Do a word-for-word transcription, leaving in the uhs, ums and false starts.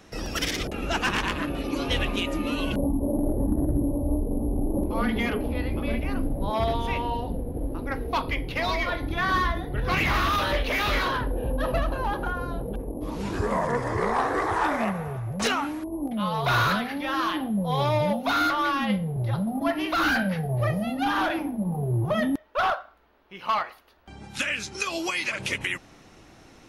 You'll never get me. Oh, I get him. Kidding me? I'm gonna get him. Oh. That's it. I'm gonna fucking kill oh you. Oh my god. I'm gonna fucking oh, kill you. Oh my god. Oh my god. What is he? What is he doing? What? Ah! He hearthed. There's no way that can be.